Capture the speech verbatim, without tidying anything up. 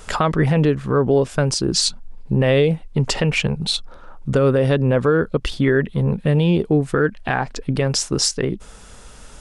comprehended verbal offenses, nay, intentions, though they had never appeared in any overt act against the state.